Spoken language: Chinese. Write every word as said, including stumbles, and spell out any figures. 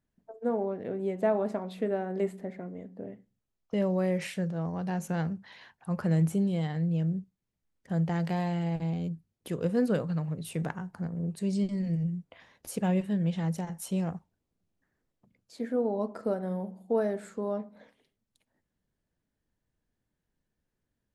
那我也在我想去的 list 上面。对，对，我也是的，我打算，然后可能今年年，可能大概九月份左右可能会去吧，可能最近七八月份没啥假期了。其实我可能会说。